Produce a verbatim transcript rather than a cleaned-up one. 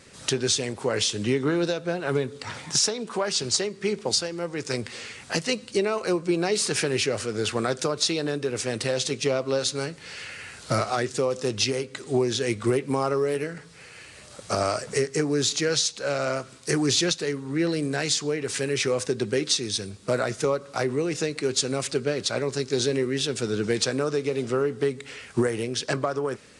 to the same question. Do you agree with that, Ben? I mean, the same question, same people, same everything. I think, you know, it would be nice to finish off with this one. I thought C N N did a fantastic job last night. Uh, I thought that Jake was a great moderator. Uh, it, it was just uh, it was just a really nice way to finish off the debate season. But I thought, I really think it's enough debates. I don't think there's any reason for the debates. I know they're getting very big ratings. And by the way,